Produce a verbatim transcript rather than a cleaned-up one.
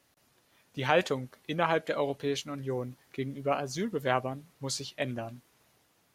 Die Haltung innerhalb der Europäischen Union gegenüber Asylbewerbern muss sich ändern.